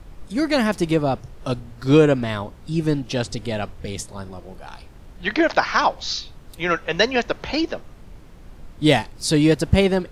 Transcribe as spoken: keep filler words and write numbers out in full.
you're going to have to give up a good amount, even just to get a baseline level guy. You give up the house, you know, and then you have to pay them. Yeah, so you have to pay them,